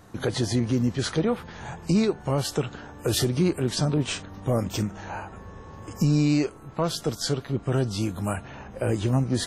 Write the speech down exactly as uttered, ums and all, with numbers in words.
Отец Евгений Пискарев и пастор Сергей Александрович Панкин, и пастор церкви «Парадигма», евангельский